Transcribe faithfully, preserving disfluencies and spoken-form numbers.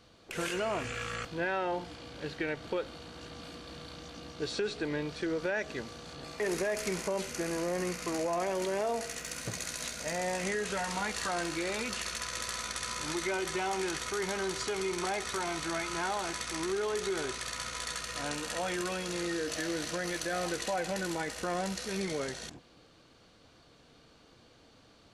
Turn it on. Now it's going to put the system into a vacuum. And the vacuum pump's been running for a while now. And here's our micron gauge. And we got it down to three hundred seventy microns right now. That's really good. And all you really need to do is bring it down to five hundred microns anyway.